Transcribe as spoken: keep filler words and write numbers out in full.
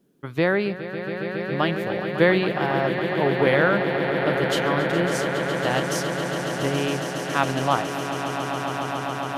Very mindful, very uh, aware of the challenges that they have in their life.